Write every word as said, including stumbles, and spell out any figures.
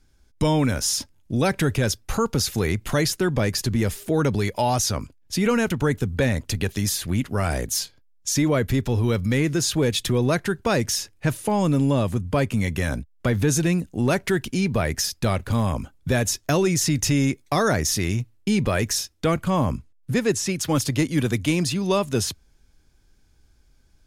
Bonus, Lectric has purposefully priced their bikes to be affordably awesome, so you don't have to break the bank to get these sweet rides. See why people who have made the switch to electric bikes have fallen in love with biking again by visiting lectric e bikes dot com. That's L E C T R I C e bikes dot com. Vivid Seats wants to get you to the games you love this